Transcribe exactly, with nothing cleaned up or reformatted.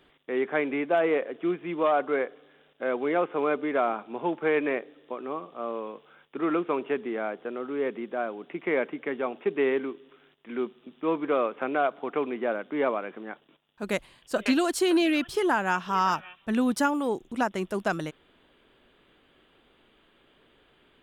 ရခိုင်ဒေသရဲ့အကျိုးစီးပွားအတွက်အဲဝင်ရောက်ဆောင်ရွက်ပေးတာမဟုတ်ဘဲနဲ့ပေါ့နော်ဟိုသူတို့လှုပ်ဆောင်ချက်တွေဟာကျွန်တော်တို့ရဲ့ဒေသကိုထိခိုက်ရထိခိုက်ကြောင်းဖြစ်တယ်လို့ဒီလိုပြောပြီးတော့ဆန္ဒဖော်ထုတ်နေကြတာတွေ့ရပါတယ်ခင်ဗျဟုတ်ကဲ့ဆိုတော့ဒီလိုအခြေအနေတွေဖြစ်လာတာဟာဘယ်လိုကြောင့်လို့ဦးလှသိန်းသုံးသပ်မလဲ